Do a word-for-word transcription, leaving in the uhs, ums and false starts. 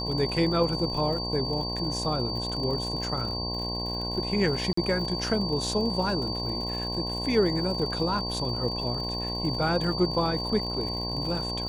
When they came out of the park, they walked in silence towards the tram. But here she began to tremble so violently that, fearing another collapse on her part, he bade her goodbye quickly and left her.